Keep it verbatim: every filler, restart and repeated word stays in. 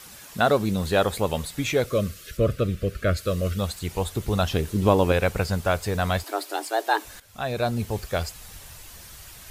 Na rovinu s Jaroslavom Spišiakom, športový podcast o možnosti postupu našej futbalovej reprezentácie na majstrovstvá sveta, aj ranný podcast.